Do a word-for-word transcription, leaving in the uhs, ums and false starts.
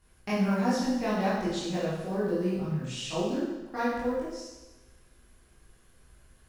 "And her husband found out that she had a fleur-de-lis on her shoulder?" cried Porthos.